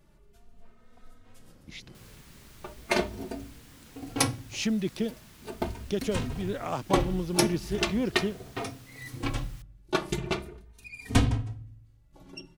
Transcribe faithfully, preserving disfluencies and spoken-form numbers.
İşte. Şimdiki geçen bir ahbabımızın birisi diyor ki